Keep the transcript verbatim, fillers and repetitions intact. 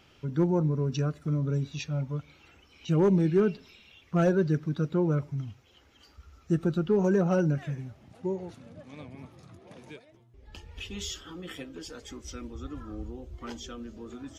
و دو بار مراجعت کنم رئیس شهر با جواب میبیاد پای به دپوتاتو ورکنم دپوتاتو حالی حل نکردیم پیش همین خدمت از چهارشنبه بازار بورو پنجشنبه بازار